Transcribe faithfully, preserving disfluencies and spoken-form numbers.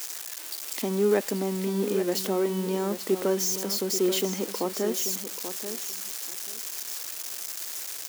Can you recommend me a restaurant near People's Association headquarters?